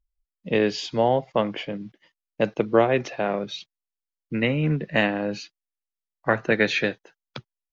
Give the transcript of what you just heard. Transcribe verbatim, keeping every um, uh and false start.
is small function at the bride's house named as Arthagashith.